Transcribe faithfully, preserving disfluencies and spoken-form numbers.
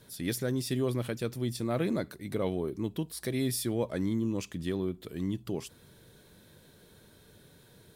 Если они серьезно хотят выйти на рынок игровой, ну тут, скорее всего, они немножко делают не то, что...